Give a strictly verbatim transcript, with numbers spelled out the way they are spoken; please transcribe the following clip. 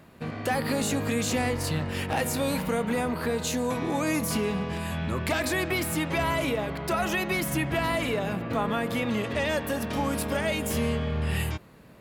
Так хочу кричать, от своих проблем хочу уйти. Но как же без тебя я, кто же без тебя я? Помоги мне этот путь пройти.